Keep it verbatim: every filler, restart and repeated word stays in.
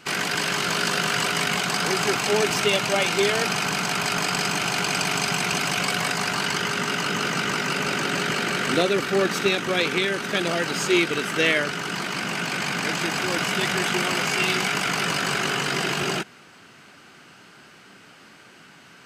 Here's your Ford stamp right here. Another Ford stamp right here. It's kind of hard to see, but it's there. There's your Ford stickers you want to see.